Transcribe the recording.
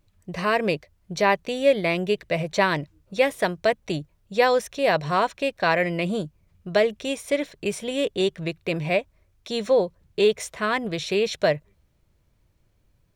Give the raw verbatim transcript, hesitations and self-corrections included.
धार्मिक, जातीय लैंगिक पहचान, या संपत्ति, या उसके अभाव के कारण नहीं, बल्कि सिर्फ़ इसलिए एक विक्टिम है, कि वो, एक स्थान विशेष पर